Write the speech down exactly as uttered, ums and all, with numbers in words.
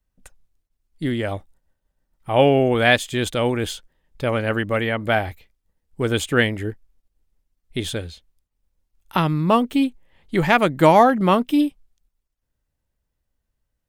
You yell. Oh, that's just Otis telling everybody I'm back. With a stranger. He says, A monkey? You have a guard monkey?